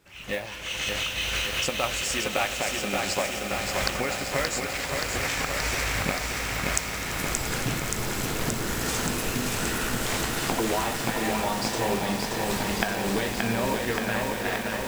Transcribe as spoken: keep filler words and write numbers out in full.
Yeah, yeah. Sometimes you see the backpack and it's like, where's the person? No. A white man wants clothing and when you know your man.